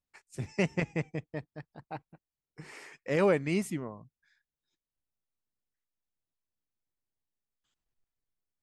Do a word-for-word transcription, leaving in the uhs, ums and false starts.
Sí. Es buenísimo.